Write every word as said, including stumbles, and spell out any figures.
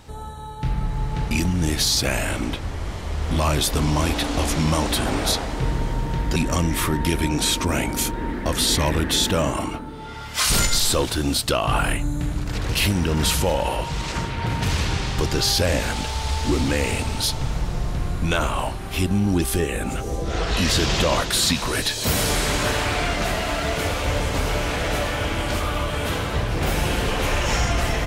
In this sand lies the might of mountains, the unforgiving strength of solid stone. Sultans die, kingdoms fall, but the sand remains. Now, hidden within is a dark secret.